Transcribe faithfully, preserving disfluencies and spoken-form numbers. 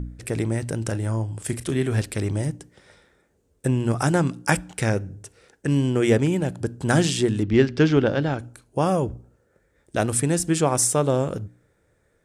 الكلمات أنت اليوم فيك تقولي له هالكلمات، إنه أنا مأكد إنه يمينك بتنجي اللي بيلتجوا لإلك. واو. لأنه في ناس بيجوا على الصلاة